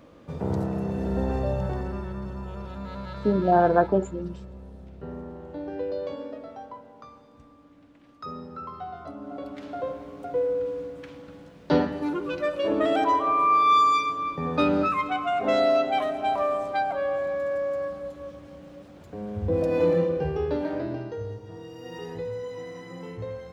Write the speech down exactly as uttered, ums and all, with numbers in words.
Sí, la verdad que sí.